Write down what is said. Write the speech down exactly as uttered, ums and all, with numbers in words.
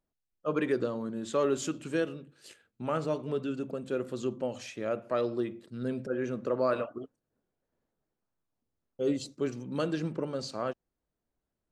Obrigadão, Inês. Olha, se eu tiver mais alguma dúvida quando estiver a fazer o pão recheado, pá, eu ligo, nem me estejas no trabalho. É isto, depois mandas-me por mensagem.